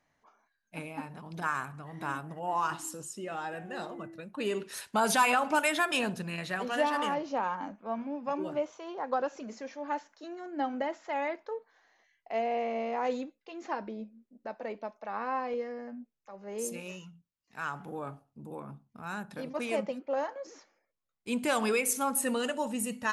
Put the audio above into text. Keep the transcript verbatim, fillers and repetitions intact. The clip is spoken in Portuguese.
É, não dá, não dá. Nossa senhora, não, mas tranquilo. Mas já é um planejamento, né? Já é um Já, planejamento. já. Vamos, vamos Boa. ver se agora sim, se o churrasquinho não der certo, é, aí quem sabe dá pra ir pra praia, talvez. Sim. Ah, boa, boa. Ah, E você tranquilo. tem planos? Então, eu esse final de semana eu vou visitar